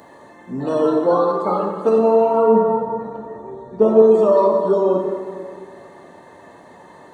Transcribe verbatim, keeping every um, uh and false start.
No one can tell those of your